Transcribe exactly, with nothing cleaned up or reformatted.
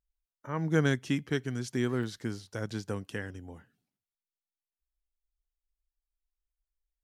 I'm gonna keep picking the Steelers 'cause I just don't care anymore.